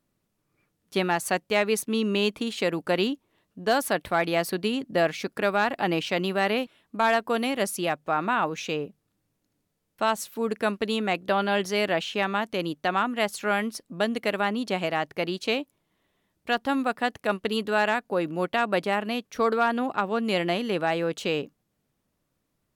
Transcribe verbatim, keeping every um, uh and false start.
જેમાં સત્યાવીસમી મેથી શરૂ કરી દસ અઠવાડિયા સુધી દર શુક્રવાર અને શનિવારે બાળકોને રસી આપવામાં આવશે. ફાસ્ટ ફૂડ કંપની મેકડોનલ્ડ્સે રશિયામાં તેની તમામ રેસ્ટોરન્ટ્સ બંધ કરવાની જાહેરાત કરી છે. પ્રથમ વખત કંપની દ્વારા કોઈ મોટા બજારને છોડવાનો આવો નિર્ણય લેવાયો છે.